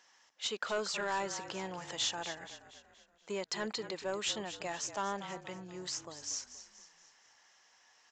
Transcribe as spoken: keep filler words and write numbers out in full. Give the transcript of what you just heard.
She closed her eyes again with a shudder. The attempted devotion of Gaston had been useless.